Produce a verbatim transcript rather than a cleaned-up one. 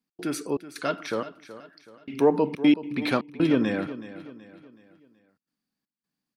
this old sculpture, he'd probably become a millionaire.